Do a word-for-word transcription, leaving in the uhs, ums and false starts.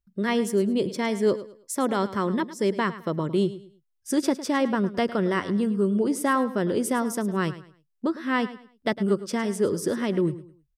ngay dưới miệng chai rượu, sau đó tháo nắp giấy bạc và bỏ đi. Giữ chặt chai bằng tay còn lại nhưng hướng mũi dao và lưỡi dao ra ngoài. Bước hai, đặt ngược chai rượu giữa hai đùi.